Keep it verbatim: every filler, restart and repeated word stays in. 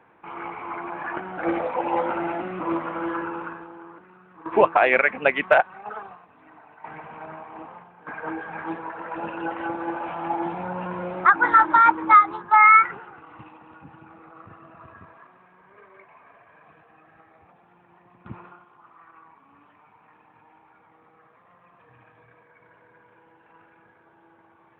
Wah, airnya kena kita. Aku lompat sekali, Pak.